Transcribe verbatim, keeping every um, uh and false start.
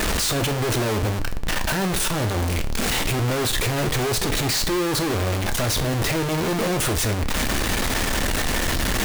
sojourn with Laban. And finally, he most characteristically steals away, thus maintaining in everything